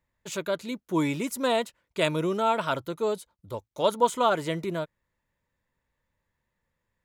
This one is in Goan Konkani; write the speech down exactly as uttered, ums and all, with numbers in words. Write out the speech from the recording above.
दशकांतली पयलीच मॅच कॅमेरूना आड हारतकच धक्कोच बसलो अर्जेंटिनाक.